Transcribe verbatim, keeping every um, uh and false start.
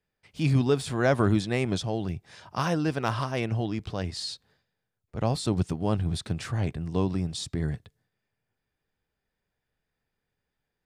he who lives forever, whose name is holy. I live in a high and holy place, but also with the one who is contrite and lowly in spirit,